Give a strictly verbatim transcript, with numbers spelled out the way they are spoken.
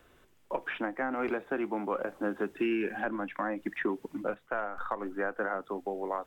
ئۆپشنەکان ئەوەی لەسەری بوون بۆ ئەتنێزەتی هەر مەجموعەیەکی بچوو بەستا خەڵک زیاتر هاتووە بۆ وڵات